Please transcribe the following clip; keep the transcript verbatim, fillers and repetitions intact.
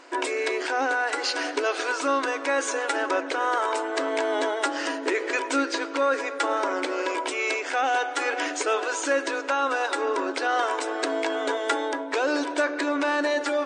ख्वाहिश लफ्जों में कैसे मैं बताऊं, एक तुझको ही पाने की खातिर सबसे जुदा मैं हो जाऊं। कल तक मैंने जो